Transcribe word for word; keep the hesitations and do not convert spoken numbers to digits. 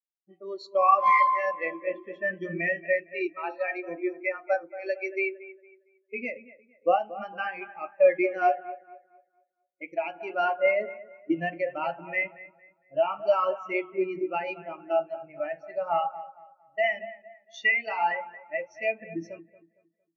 तो स्टॉप है railway station जो मेल ट्रेन थी, मालगाड़ी भरी होकर यहाँ पर रुकने लगी थी, ठीक है। वन नाइट आफ्टर डिनर, एक रात की बात है, डिनर के बाद में Ramlal said to his wife, Ramlal ने अपनी वाइफ से कहा, then shell I accept this